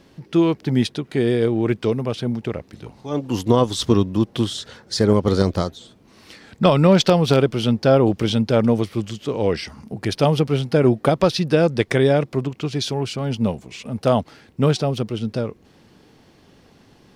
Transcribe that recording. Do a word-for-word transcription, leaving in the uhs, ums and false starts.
Estou otimista que o retorno vai ser muito rápido. Quando os novos produtos serão apresentados? Não, não estamos a representar ou apresentar novos produtos hoje. O que estamos a apresentar é a capacidade de criar produtos e soluções novos. Então, não estamos a apresentar